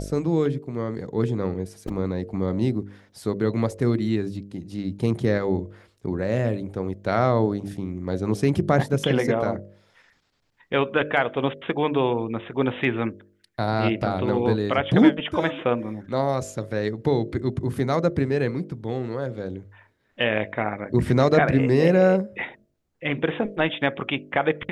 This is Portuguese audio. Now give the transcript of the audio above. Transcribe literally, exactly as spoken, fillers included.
conversando hoje com meu amigo, hoje não, essa semana aí com meu amigo, sobre algumas teorias de, que- de quem que é o, o Rarrington e tal, enfim, mas eu não sei em que parte da Que série você tá. legal. Eu, da- cara, eu tô no segundo, na segunda season. Ah, E então tá, não, tô beleza. praticamente Puta! começando, né? Nossa, velho. Pô, o, o, o final da primeira é muito bom, não é, velho? É, cara. O final da Cara, é, é, primeira. é impressionante, né? Porque cada